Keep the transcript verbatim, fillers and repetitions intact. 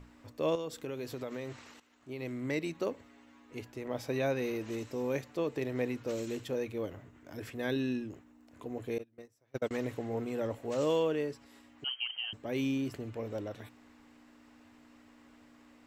todos. Creo que eso también tiene mérito. Este, más allá de, de todo esto, tiene mérito el hecho de que, bueno, al final como que el mensaje también es como unir a los jugadores, el país, no importa la región.